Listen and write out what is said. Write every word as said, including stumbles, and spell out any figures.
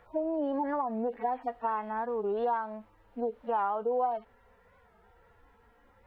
พรุ่งนี้นะวันหยุดราชการนะรู้หรือยังหยุดยาวด้วย